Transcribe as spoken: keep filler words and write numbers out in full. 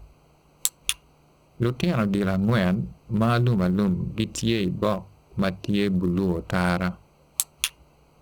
Lutino dyel angwen ma alum alum gitye i bok ma tye bulu otara.